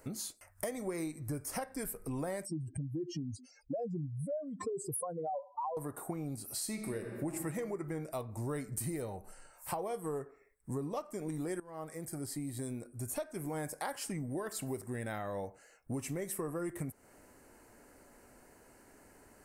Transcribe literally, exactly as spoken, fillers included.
Anyway, Detective Lance's convictions lands him very close to finding out Oliver Queen's secret, which for him would have been a great deal. However, reluctantly later on into the season, Detective Lance actually works with Green Arrow, which makes for a very confusing